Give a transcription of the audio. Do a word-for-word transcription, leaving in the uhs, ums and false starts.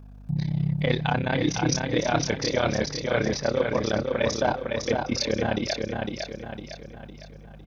El análisis de afecciones realizado por la empresa peticionaria.